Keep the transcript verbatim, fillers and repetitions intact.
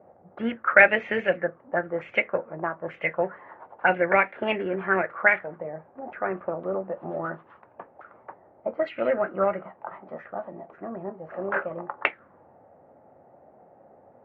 deep crevices of the of the stickle, or not the stickle, of the rock candy and how it crackled there. I'm going to try and put a little bit more. I just really want you all to get, I'm just loving that snowman. I'm just going to look at him.